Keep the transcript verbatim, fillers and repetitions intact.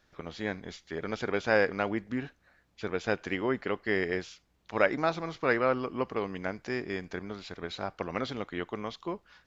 conocían. Este, era una cerveza, de- una wheat beer, cerveza de trigo, y creo que es por ahí, más o menos por ahí va lo, lo predominante en términos de cerveza, por lo menos en lo que yo conozco,